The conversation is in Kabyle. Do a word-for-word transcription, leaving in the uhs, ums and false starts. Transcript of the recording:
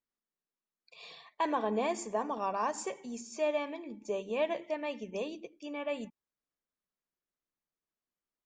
Ameɣnas d ameɣras yessaramen Lezzayer tamagdayt, tin ara yeddun.